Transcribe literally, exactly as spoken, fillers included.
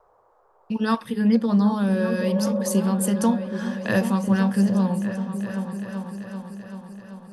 On l'a emprisonné pendant, euh, il me semble que c'est vingt-sept ans, euh, enfin qu'on l'a emprisonné pendant